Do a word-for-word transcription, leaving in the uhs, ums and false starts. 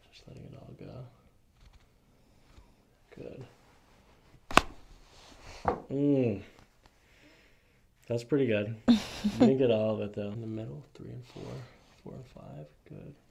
Just letting it all go. Good. Mmm. That's pretty good. You didn't get all of it though. In the middle, three and four. Four and five. Good.